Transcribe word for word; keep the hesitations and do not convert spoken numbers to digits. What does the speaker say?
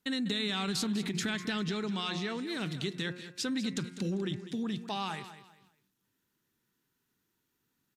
in and day out, if somebody can track down Joe DiMaggio, and you don't have to get there, if somebody get to forty, forty-five,